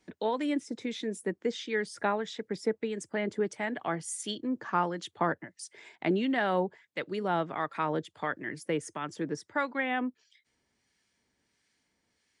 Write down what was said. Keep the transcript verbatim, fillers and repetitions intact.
All the institutions that this year's scholarship recipients plan to attend are Seton College partners. And you know that we love our college partners. They sponsor this program.